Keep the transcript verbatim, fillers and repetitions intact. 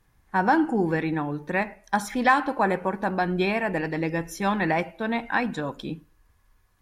A Vancouver, inoltre, ha sfilato quale portabandiera della delegazione lettone ai Giochi.